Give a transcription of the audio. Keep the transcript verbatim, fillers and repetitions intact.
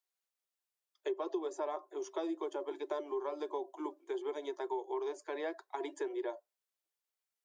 Aipatu bezala, Euskadiko txapelketan lurraldeko klub desberdinetako ordezkariak aritzen dira.